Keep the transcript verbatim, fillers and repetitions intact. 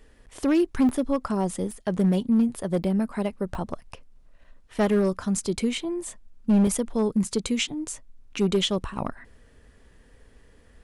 Three principal causes of the maintenance of the democratic republic: federal constitutions, municipal institutions, judicial power.